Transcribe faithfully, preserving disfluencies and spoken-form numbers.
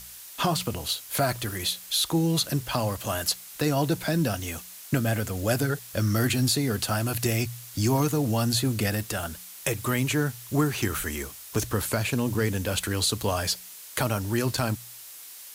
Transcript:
Hospitals, factories, schools, and power plants, they all depend on you. No matter the weather, emergency, or time of day, you're the ones who get it done. At Grainger, we're here for you with professional-grade industrial supplies. Count on real-time